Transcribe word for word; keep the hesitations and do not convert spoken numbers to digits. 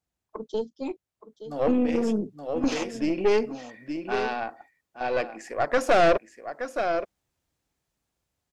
¿Por qué qué? ¿Por qué? No, pues, no, pues, dile, no, dile a, a la que se va a casar, que se va a casar.